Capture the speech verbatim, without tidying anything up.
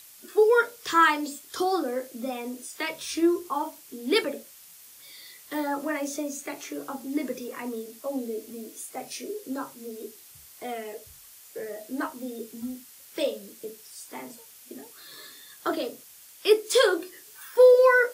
four times taller than Statue of Liberty. Uh, when I say Statue of Liberty, I mean only the statue, not the uh, uh, not the thing it stands for, you know. Okay, it took four